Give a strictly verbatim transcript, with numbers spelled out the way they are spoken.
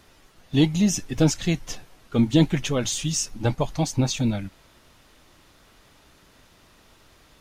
L'église est inscrite comme bien culturel suisse d'importance nationale.